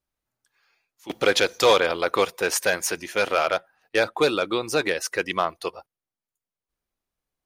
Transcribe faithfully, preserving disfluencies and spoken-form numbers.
Fu precettore alla corte estense di Ferrara e a quella gonzaghesca di Mantova.